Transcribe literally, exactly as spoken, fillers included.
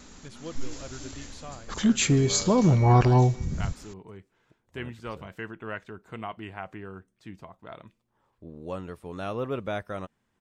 Miss Woodville uttered a deep sigh. Ключи, слава Марлоу. Absolutely. Damien Chazelle is my favorite director. Could not be happier to talk about him. Wonderful. Now, a little bit of background on